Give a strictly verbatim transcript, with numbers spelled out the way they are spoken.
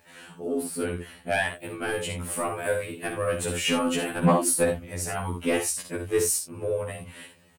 Also, uh, emerging from uh, the Emirates of Sharjah, and amongst them is our guest this morning,